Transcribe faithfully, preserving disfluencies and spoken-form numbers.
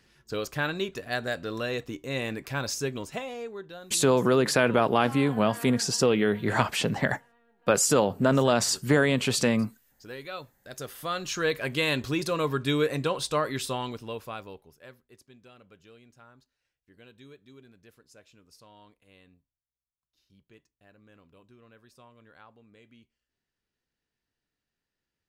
So it's kind of neat to add that delay at the end. It kind of signals, hey, we're done. Still really excited about live view? Well, Phoenix is still your, your option there. But still, nonetheless, very interesting. So there you go. That's a fun trick. Again, please don't overdo it, and don't start your song with lo-fi vocals. It's been done a bajillion times. If you're going to do it, do it in a different section of the song, and keep it at a minimum. Don't do it on every song on your album. Maybe